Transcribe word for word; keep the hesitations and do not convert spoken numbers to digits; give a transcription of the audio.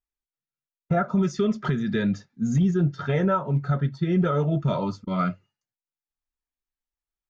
Herr Kommissionspräsident, Sie sind Trainer und Kapitän der Europaauswahl.